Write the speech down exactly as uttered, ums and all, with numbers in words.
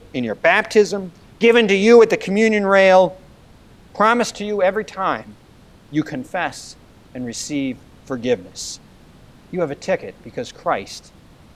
in your baptism, given to you at the communion rail, promised to you every time you confess and receive forgiveness. You have a ticket because Christ